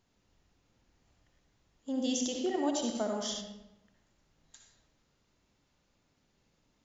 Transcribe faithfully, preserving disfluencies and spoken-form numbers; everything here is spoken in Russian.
индийский фильм очень хороший